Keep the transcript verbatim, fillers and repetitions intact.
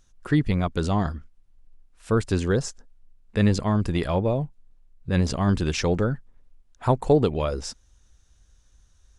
creeping up his arm. First his wrist, then his arm to the elbow, then his arm to the shoulder. How cold it was!